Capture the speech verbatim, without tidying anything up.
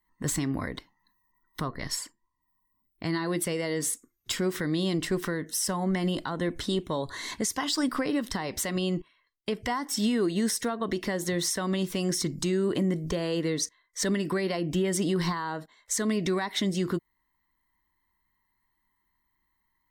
the same word, focus. And I would say that is true for me and true for so many other people, especially creative types. I mean, if that's you, you struggle because there's so many things to do in the day. There's so many great ideas that you have, so many directions you could